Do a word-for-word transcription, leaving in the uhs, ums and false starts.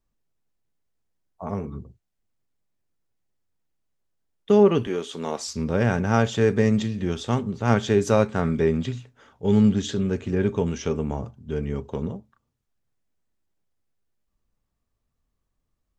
Anladım. Doğru diyorsun aslında. Yani her şeye bencil diyorsan her şey zaten bencil. Onun dışındakileri konuşalıma dönüyor konu.